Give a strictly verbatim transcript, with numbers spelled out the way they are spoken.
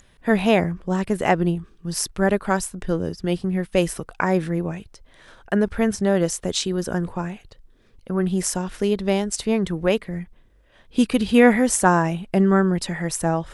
Her hair, black as ebony, was spread across the pillows, making her face look ivory white, and the prince noticed that she was unquiet, and when he softly advanced, fearing to wake her, he could hear her sigh and murmur to herself,